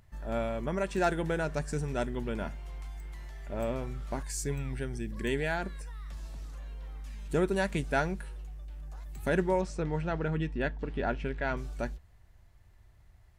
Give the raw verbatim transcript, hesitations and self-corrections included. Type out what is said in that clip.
Uh, mám radši Dark Goblina, tak se jsem Dark Goblina. Uh, pak si můžeme vzít Graveyard. Chtěl by to nějaký tank. Fireball se možná bude hodit jak proti archerkám, tak